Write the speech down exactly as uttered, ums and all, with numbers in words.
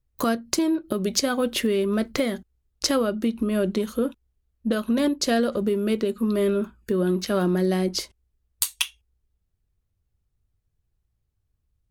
Kot tin obi cako cwer matek cawa abic me odiko dok nen calo obi mede kumeno pi wang cawa malac.